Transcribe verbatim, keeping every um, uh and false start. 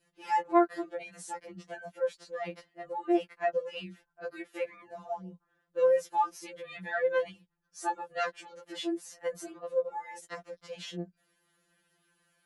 He had more company the second than the first night, and will make, I believe, a good figure in the whole, though his faults seem to be very many, some of natural deficience, and some of laborious affectation.